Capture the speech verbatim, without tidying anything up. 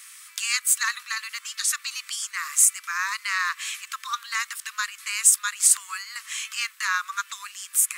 Gets, lalong-lalo na dito sa Pilipinas, di ba? Na ito po ang land of the Marites, Marisol, and uh, mga Tolins.